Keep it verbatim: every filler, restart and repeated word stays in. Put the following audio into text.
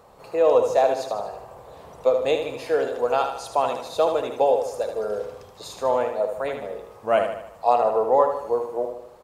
kill is satisfying, but making sure that we're not spawning so many bolts that we're destroying our frame rate right. on our reward. We're, we're